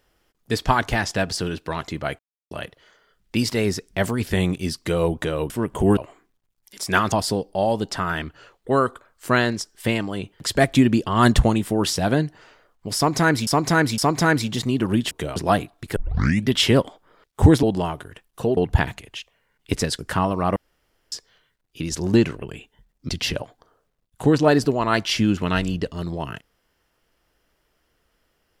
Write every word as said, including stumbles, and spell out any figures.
This podcast episode is brought to you by Light. These days, everything is go, go for a Coors. It's non-hustle all the time. Work, friends, family, expect you to be on twenty-four seven. Well, sometimes you, sometimes you, sometimes you just need to reach go light because you need to chill. Coors Old Lagered, cold old packaged. It's as Colorado. It is literally to chill. Coors Light is the one I choose when I need to unwind.